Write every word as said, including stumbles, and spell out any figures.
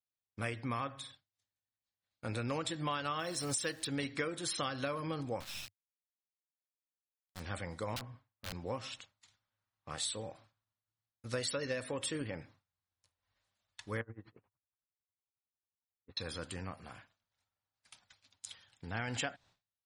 made mud, and anointed mine eyes, and said to me, Go to Siloam and wash. And having gone and washed, I saw. They say therefore to him, Where is he? He says, I do not know. Now in chapter